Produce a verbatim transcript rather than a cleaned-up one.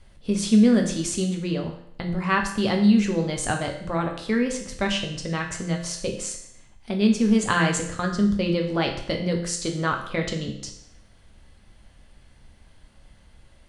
His humility seemed real, and perhaps the unusualness of it brought a curious expression to Maximev's face, and into his eyes a contemplative light that Noakes did not care to meet.